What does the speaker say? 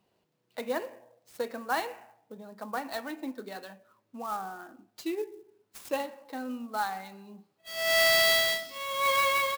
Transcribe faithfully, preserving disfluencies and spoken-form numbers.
Again, second line, we're going to combine everything together. One, two, second line.